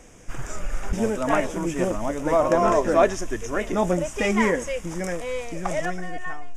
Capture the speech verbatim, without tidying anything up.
He's gonna actually go. Like, no, so I just have to drink it. No, but stay here. He's gonna, he's gonna bring you the cow.